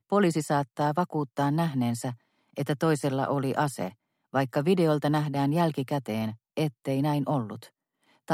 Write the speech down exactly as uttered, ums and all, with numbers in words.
Poliisi saattaa vakuuttaa nähneensä, että toisella oli ase, vaikka videolta nähdään jälkikäteen, ettei näin ollut.